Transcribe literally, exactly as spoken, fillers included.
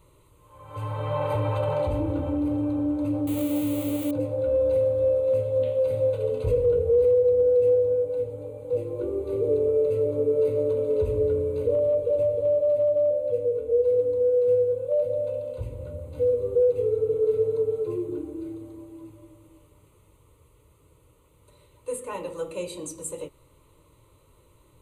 This kind of location-specific